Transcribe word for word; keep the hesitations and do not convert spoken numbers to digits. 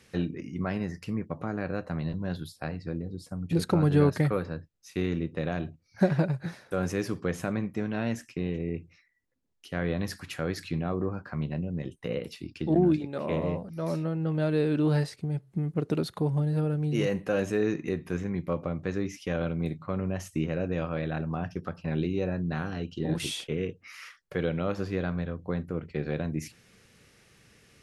el- imagínese que mi papá, la verdad, también es muy asustado y suele asustar mucho ¿Es de como todas yo o esas qué? cosas. Sí, literal. Entonces, supuestamente una vez que, que habían escuchado es que una bruja caminando en el techo y que yo no Uy, sé qué. no, no, no, no me hable de brujas, que me, me parto los cojones ahora Y mismo. entonces, y entonces mi papá empezó dizque a dormir con unas tijeras debajo de la almohada que para que no le dieran nada y que yo no sé Ush. qué. Pero no, eso sí era mero cuento porque eso eran dizque